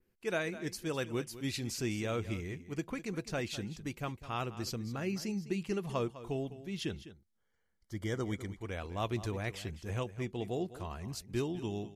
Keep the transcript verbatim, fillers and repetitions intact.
G'day, it's Phil Edwards, Vision C E O here, with a quick invitation to become part of this amazing beacon of hope called Vision. Together we can put our love into action to help people of all kinds build or